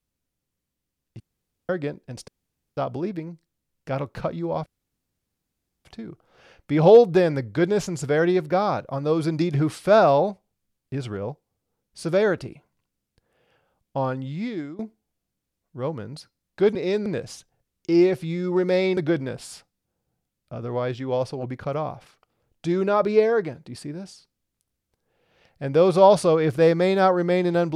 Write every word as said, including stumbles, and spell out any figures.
If you're arrogant and stop believing, God will cut you off too. Behold then the goodness and severity of God on those indeed who fell, Israel, severity. On you, Romans, goodness in this, if you remain in goodness. Otherwise you also will be cut off. Do not be arrogant. Do you see this? And those also, if they may not remain in unbelief,